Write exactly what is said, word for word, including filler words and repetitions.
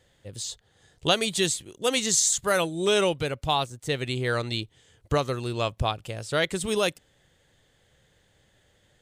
Let me just let me just spread a little bit of positivity here on the Brotherly Love podcast, all right? Because we like